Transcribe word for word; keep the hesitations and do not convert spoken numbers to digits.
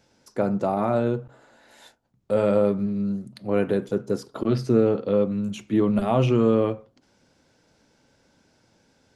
Skandal ähm, oder der, der, das größte ähm, Spionage,